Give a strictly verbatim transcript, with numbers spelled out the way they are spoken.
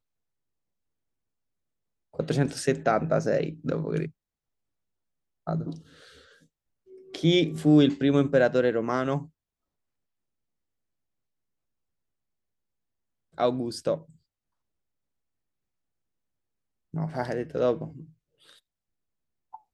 quattrocentosettantasei dopo Cristo. Chi fu il primo imperatore romano? Augusto. No, hai detto dopo.